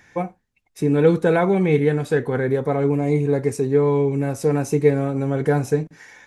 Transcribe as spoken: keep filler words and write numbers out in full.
Si no le gusta el agua, me iría, no sé, correría para alguna isla, qué sé yo, una zona así que no, no me alcance.